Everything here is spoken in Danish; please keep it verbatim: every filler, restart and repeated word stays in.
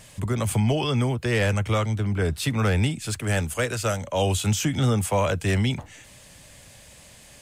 begynder at formode nu, det er, når klokken den bliver ti minutter i ni, så skal vi have en fredagssang, og sandsynligheden for, at det er min